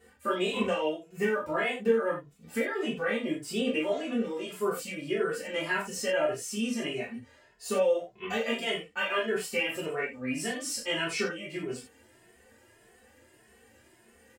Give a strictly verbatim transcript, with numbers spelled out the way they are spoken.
For me, though, they're a brand. They're a fairly brand new team. They've only been in the league for a few years, and they have to sit out a season again. So, I, again, I understand for the right reasons, and I'm sure you do as well.